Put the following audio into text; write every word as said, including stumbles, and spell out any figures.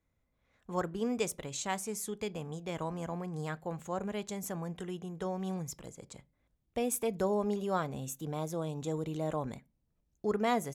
Vorbim despre șase sute de mii de romi în România, conform recensământului din două mii unsprezece. Peste două milioane estimează O N G-urile rome. Urmează